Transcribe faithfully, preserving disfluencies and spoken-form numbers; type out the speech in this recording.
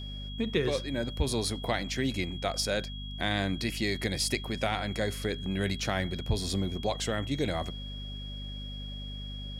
It did. But, you know, the puzzles were quite intriguing, that said. And if you're going to stick with that and go for it and really try and with the puzzles and move the blocks around, you're going to have a